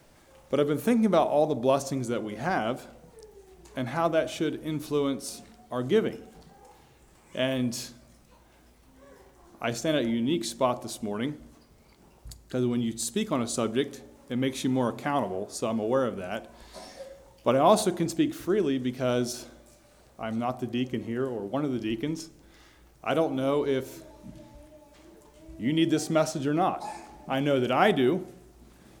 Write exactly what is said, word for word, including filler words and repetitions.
But I've been thinking about all the blessings that we have and how that should influence our giving. And I stand at a unique spot this morning because when you speak on a subject, it makes you more accountable, so I'm aware of that. But I also can speak freely because I'm not the deacon here or one of the deacons. I don't know if you need this message or not. I know that I do,